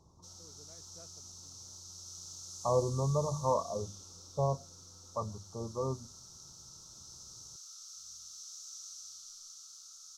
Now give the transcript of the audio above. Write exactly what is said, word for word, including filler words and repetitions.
was a nice decimal in there. I remember how I sat on the table